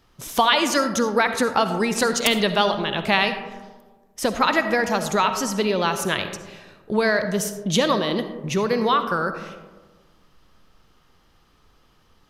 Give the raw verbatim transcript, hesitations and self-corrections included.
Pfizer Director of Research and Development, okay? So Project Veritas drops this video last night where this gentleman, Jordan Walker,